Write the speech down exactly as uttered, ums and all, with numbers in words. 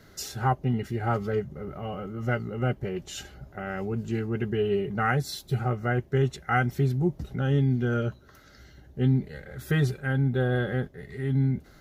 What's happening if you have a, a, web, a web page? Uh, would you would it be nice to have web page and Facebook in the in face and uh, in